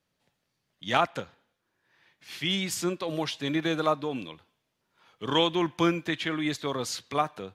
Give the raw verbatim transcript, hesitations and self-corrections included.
Iată, fiii sunt o moștenire de la Domnul. Rodul pântecelui este o răsplată